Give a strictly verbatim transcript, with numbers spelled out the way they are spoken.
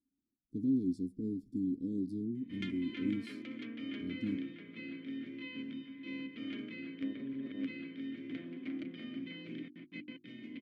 The valleys of both the Alzou and the Ouse are deep.